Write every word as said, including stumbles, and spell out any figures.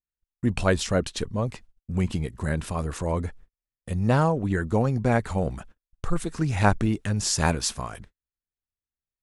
replied Striped Chipmunk, winking at Grandfather Frog. "And now we are going back home, perfectly happy and satisfied."